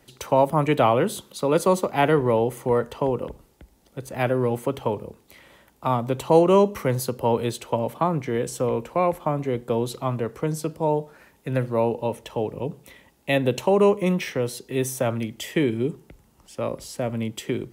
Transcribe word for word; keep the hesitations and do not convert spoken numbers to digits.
twelve hundred dollars. So let's also add a row for total. Let's add a row for total. Uh, the total principal is twelve hundred. So twelve hundred goes under principal in the row of total. And the total interest is seventy-two. So seventy-two.